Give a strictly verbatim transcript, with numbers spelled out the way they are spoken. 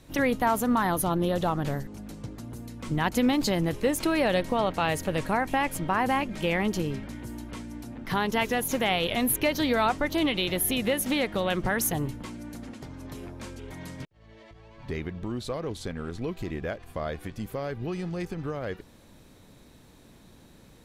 three thousand miles on the odometer. Not to mention that this Toyota qualifies for the Carfax buyback guarantee. Contact us today and schedule your opportunity to see this vehicle in person. David Bruce Auto Center is located at five fifty-five William Latham Drive